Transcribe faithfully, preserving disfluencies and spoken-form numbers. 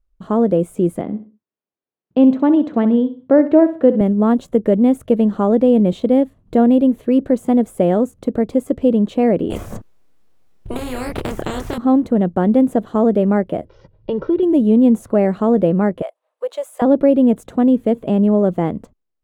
holiday season. In twenty twenty, Bergdorf Goodman launched the Goodness Giving Holiday Initiative, donating three percent of sales to participating charities. New York is also home to an abundance of holiday markets, including the Union Square Holiday Market, which is celebrating its twenty-fifth annual event.